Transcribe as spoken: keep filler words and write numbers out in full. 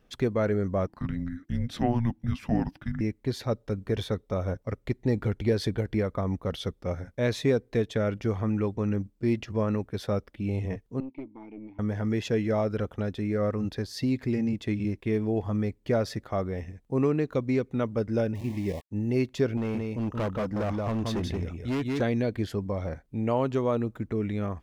اس کے بارے میں بات کریں گے۔ انسان اپنے سوارتھ کے لیے کس حد تک گر سکتا ہے اور کتنے گھٹیا سے گھٹیا کام کر سکتا ہے۔ ایسے اتیاچار جو ہم لوگوں نے بے جوانوں کے ساتھ کیے ہیں ان کے بارے میں ہمیں ہمیشہ یاد رکھنا چاہیے اور ان سے سیکھ لینی چاہیے کہ وہ ہمیں کیا سکھا گئے ہیں۔ انہوں نے کبھی اپنا بدلہ نہیں لیا، نیچر نے ان کا بدلہ ہم سے لیا۔ یہ چائنا کی صوبہ ہے، نوجوانوں کی ٹولیاں